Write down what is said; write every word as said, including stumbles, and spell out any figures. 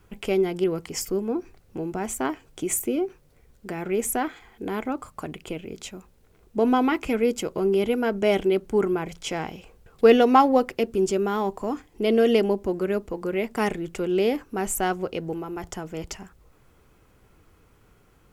Kenya giriwo Kisumu, Mombasa, Kisii, Garissa, Narok kod Kericho. Boma ma Kericho ong'ere maber ne pur mar chai. Welo mawuok e pinje maoko neno le mopogore opogore kar rito le ma savo e boma ma Taveta.